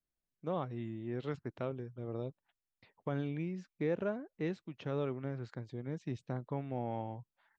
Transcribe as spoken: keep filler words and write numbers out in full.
No, y es respetable, la verdad. Juan Luis Guerra, he escuchado algunas de sus canciones y están como